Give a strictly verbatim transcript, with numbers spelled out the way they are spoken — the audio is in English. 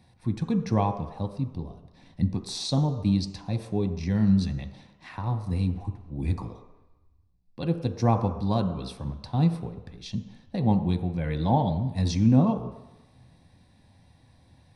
If we took a drop of healthy blood and put some of these typhoid germs in it, how they would wiggle. But if the drop of blood was from a typhoid patient, they won't wiggle very long, as you know.